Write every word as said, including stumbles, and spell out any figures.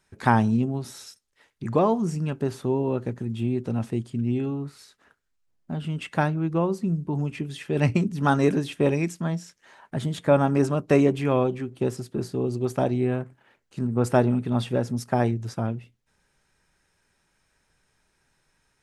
Caímos igualzinho a pessoa que acredita na fake news. A gente caiu igualzinho, por motivos diferentes, de maneiras diferentes, mas a gente caiu na mesma teia de ódio que essas pessoas gostaria, que gostariam que nós tivéssemos caído, sabe?